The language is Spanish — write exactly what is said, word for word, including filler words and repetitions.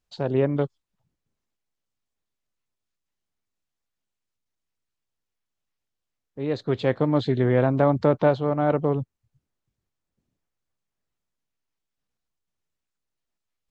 saliendo. Y escuché como si le hubieran dado un totazo a un árbol.